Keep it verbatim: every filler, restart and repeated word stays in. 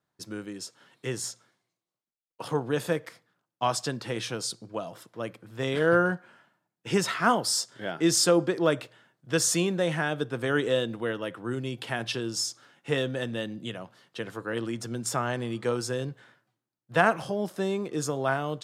these movies is horrific, ostentatious wealth. Like their his house yeah. is so big. Like the scene they have at the very end where like Rooney catches him and then, you know, Jennifer Grey leads him inside and he goes in. That whole thing is allowed